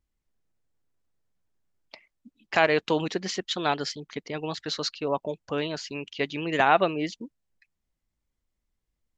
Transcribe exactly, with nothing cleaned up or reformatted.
Cara, eu tô muito decepcionado, assim, porque tem algumas pessoas que eu acompanho, assim, que admirava mesmo.